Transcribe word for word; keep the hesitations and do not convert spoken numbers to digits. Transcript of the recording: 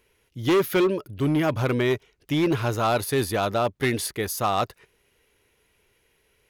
یہ فلم دنیا بھر میں تین ہزار سے زیادہ پرنٹس کے ساتھ